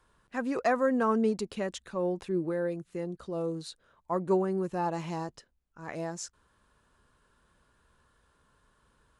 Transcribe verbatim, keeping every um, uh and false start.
Have you ever known me to catch cold through wearing thin clothes or going without a hat? I asked.